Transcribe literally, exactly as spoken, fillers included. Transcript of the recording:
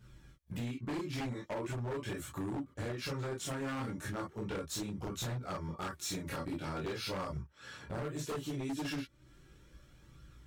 Die Beijing Automotive Group hält schon seit zwei Jahren knapp unter zehn Prozent am Aktienkapital der Schwaben. Damit ist der chinesische